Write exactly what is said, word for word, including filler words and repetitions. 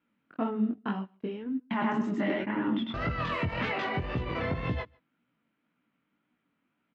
Komm auf dem Herzensplayground.